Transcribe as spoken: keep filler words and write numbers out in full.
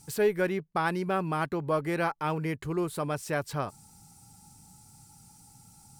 यसैगरी पानीमा माटो बगेर आउने ठुलो समस्या छ।